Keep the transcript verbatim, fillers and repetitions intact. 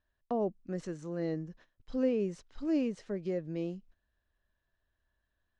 Oh, Missus Lynde, please, please forgive me."